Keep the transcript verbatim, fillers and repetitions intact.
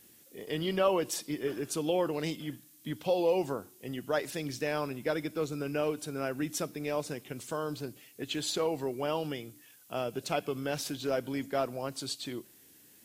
And you know it's it's the Lord when he you, you pull over and you write things down and you got to get those in the notes, and then I read something else and it confirms, and it's just so overwhelming, uh, the type of message that I believe God wants us to